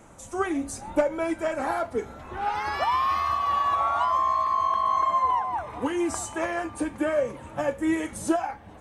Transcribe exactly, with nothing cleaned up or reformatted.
streets that made that happen. We stand today at the exact